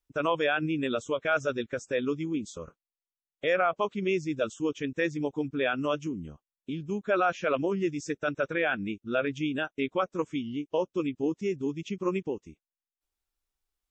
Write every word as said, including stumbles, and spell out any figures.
novantanove anni nella sua casa del castello di Windsor. Era a pochi mesi dal suo centesimo compleanno a giugno. Il duca lascia la moglie di settantatré anni, la regina, e quattro figli, otto nipoti e dodici pronipoti.